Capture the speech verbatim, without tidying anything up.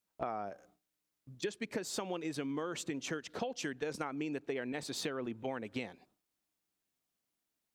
uh, just because someone is immersed in church culture does not mean that they are necessarily born again.